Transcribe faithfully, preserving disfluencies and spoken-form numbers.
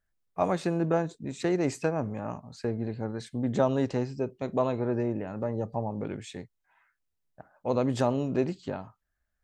Ama şimdi ben şey de istemem ya sevgili kardeşim. Bir canlıyı tesis etmek bana göre değil yani. Ben yapamam böyle bir şey. O da bir canlı dedik ya.